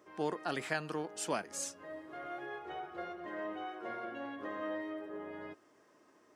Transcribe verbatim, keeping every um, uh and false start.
por Alejandro Suárez.